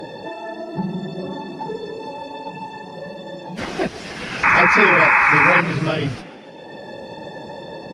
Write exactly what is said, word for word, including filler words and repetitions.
I'll tell you what, the run is made.